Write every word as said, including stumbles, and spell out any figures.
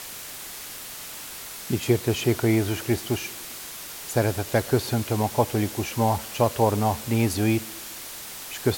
Dicsértessék a Jézus Krisztus! Szeretettel köszöntöm a Katolikus Ma csatorna nézőit, és